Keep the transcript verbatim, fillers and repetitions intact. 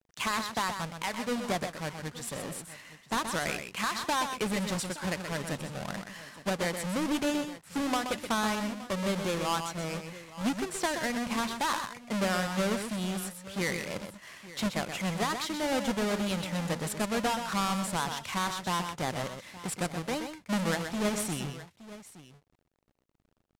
cash back on everyday debit card purchases. That's right, cash back isn't just for credit cards anymore. Whether it's movie date, flea market fine, or midday latte, you can start earning cash back, and there are no fees, period. Check out transaction eligibility and terms at discover.com slash cashback debit. Discover Bank, member F D I C.